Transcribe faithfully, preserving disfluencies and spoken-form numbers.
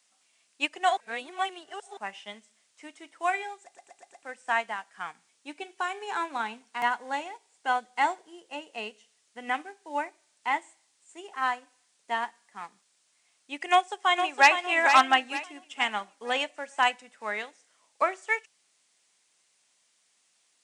You can also email me your questions to tutorials for sci dot com. You can find me online at Leah, spelled L E A H, the number four, S C I dot com. You can also find also me right find here right on my YouTube right channel, Leah for Sci Tutorials, or search